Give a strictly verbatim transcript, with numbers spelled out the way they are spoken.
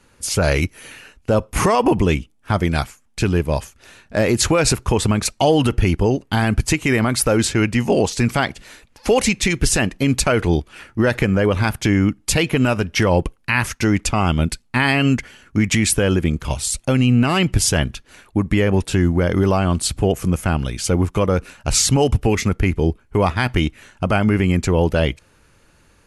say they'll probably have enough to live off. Uh, it's worse, of course, amongst older people and particularly amongst those who are divorced. In fact, forty-two percent in total reckon they will have to take another job after retirement and reduce their living costs. Only nine percent would be able to uh, rely on support from the family. So we've got a, a small proportion of people who are happy about moving into old age.